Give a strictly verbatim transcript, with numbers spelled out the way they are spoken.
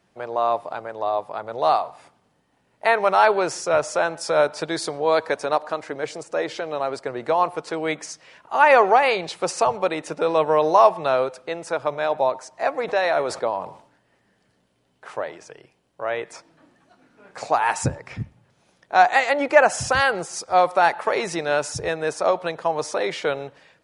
I'm in love, I'm in love, I'm in love. And when I was uh, sent uh, to do some work at an upcountry mission station and I was going to be gone for two weeks, I arranged for somebody to deliver a love note into her mailbox every day I was gone. Crazy, right? Classic. Uh, and, and you get a sense of that craziness in this opening conversation